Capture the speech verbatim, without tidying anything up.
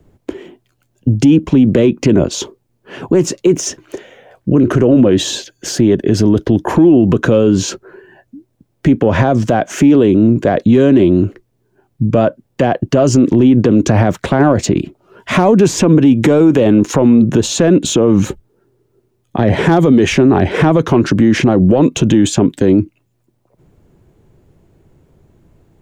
deeply baked in us. It's, it's, one could almost see it as a little cruel because people have that feeling, that yearning, but that doesn't lead them to have clarity. How does somebody go then from the sense of, I have a mission, I have a contribution, I want to do something,